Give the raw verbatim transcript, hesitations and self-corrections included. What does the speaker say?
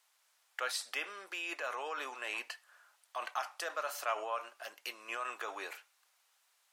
Does dim byd ar ôl i'w wneud, ond ateb yr athrawon yn union gywir.